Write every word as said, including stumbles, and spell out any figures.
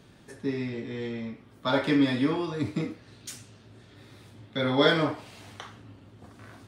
este, eh, para que me ayuden. Pero bueno,